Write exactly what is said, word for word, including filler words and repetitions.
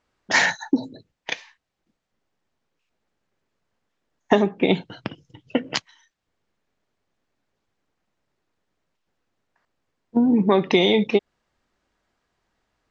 Ok. Mm, ok, ok.